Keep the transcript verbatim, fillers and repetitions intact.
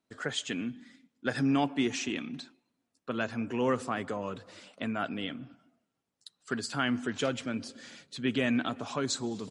a Christian, let him not be ashamed, but let him glorify God in that name. For it is time for judgment to begin at the household of